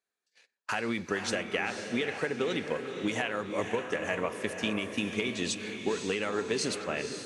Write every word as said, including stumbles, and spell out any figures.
How do we bridge that gap? We had a credibility book. We had our, our book that had about fifteen, eighteen pages where it laid out our business plan.